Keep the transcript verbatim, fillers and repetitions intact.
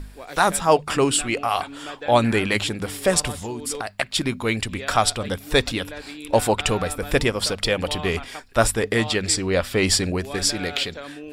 That's how close we are on the election. The first votes are actually going to be cast on the thirtieth of October. It's the thirtieth of September today. That's the urgency we are facing with this election.